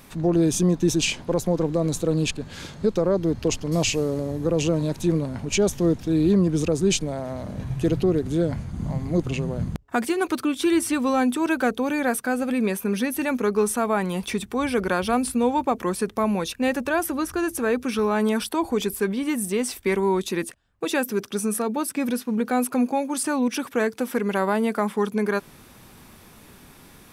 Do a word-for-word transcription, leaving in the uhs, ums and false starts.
более семи тысяч просмотров данной странички. Это радует то, что наши горожане активно участвуют, и им не безразлична территория, где мы проживаем. Активно подключились и волонтеры, которые рассказывали местным жителям про голосование. Чуть позже горожан снова попросят помочь. На этот раз высказать свои пожелания, что хочется видеть здесь в первую очередь. Участвует Краснослободский в республиканском конкурсе лучших проектов формирования комфортных городов.